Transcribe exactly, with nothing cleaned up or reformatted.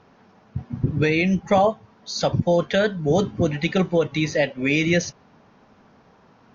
Weintraub supported both political parties at various times.